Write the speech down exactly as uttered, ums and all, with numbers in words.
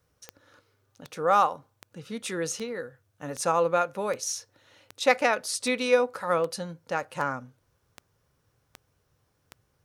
After all, the future is here, and it's all about voice. Check out studio carlton dot com.